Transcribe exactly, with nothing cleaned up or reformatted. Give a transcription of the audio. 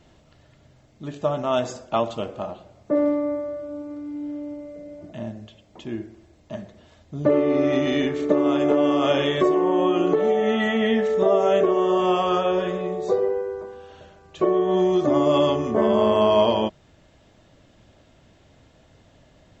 Lift thy nice alto part. And two and lift thine eyes, oh lift thine eyes to the